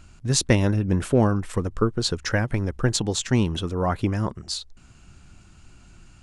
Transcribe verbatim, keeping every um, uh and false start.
This band had been formed for the purpose of trapping the principal streams of the Rocky Mountains.